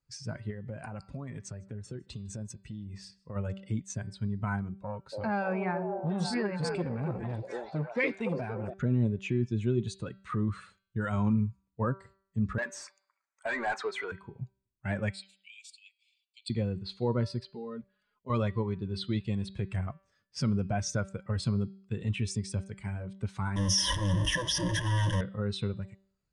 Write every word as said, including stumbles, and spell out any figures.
boxes out here, but at a point it's like they're thirteen cents a piece, or like eight cents when you buy them in bulk. So oh yeah, well, just, really just get them out. Yeah. The great thing about having a printer and the truth is really just to like proof your own work in prints. I think that's what's really cool, right? Like, put together this four by six board, or like what we did this weekend is pick out some of the best stuff that, or some of the, the interesting stuff that kind of defines or, or is sort of like a